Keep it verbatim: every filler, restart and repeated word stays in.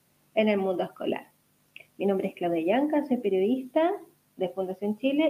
en el mundo escolar. Mi nombre es Claudia Yanca, soy periodista de Fundación Chile